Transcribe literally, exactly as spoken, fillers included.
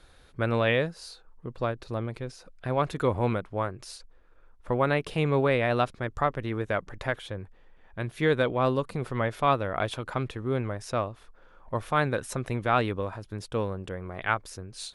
"Menelaus," replied Telemachus, "I want to go home at once. For when I came away I left my property without protection, and fear that while looking for my father I shall come to ruin myself, or find that something valuable has been stolen during my absence."